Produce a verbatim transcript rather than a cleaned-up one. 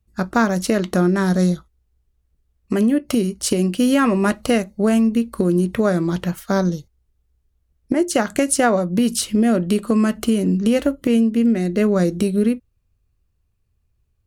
Apar achiel ton ariyo. Manyuti chieng' ki yamo matek weng dhi konyi tuoyo matafali. Me chake chawa bich me odiko matin liero piny bi mede wai digri